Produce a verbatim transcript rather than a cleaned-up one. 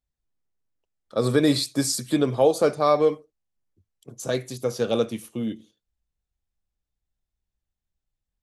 Also wenn ich Disziplin im Haushalt habe, zeigt sich das ja relativ früh.